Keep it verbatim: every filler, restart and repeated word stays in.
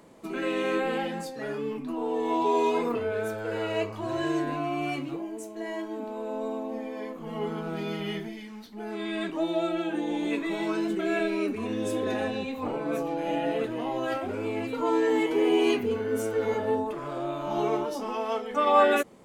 Levin splendore, Levin splendore, Levin splendore, Levin splendore, Levin splendore.